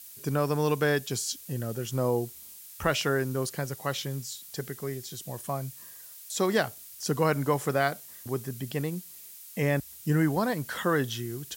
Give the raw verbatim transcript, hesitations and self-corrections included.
to know them a little bit. Just, you know, there's no pressure in those kinds of questions. Typically, it's just more fun. So yeah, so go ahead and go for that with the beginning. And, you know, we want to encourage you to